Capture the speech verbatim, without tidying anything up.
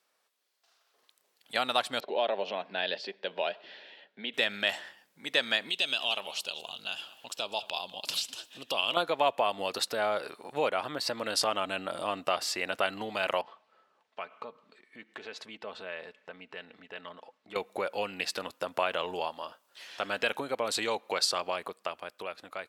Ja annetaanko me jotkut arvosanat näille sitten vai miten me, miten me, miten me arvostellaan nämä? Onko tämä vapaamuotoista? No tämä on aika vapaamuotoista ja voidaanhan me semmoinen sananen antaa siinä tai numero vaikka ykkösestä vitoseen, että miten, miten on joukkue onnistunut tämän paidan luomaan. Tai mä en tiedä kuinka paljon se joukkue saa vaikuttaa vai tuleeko ne kaikki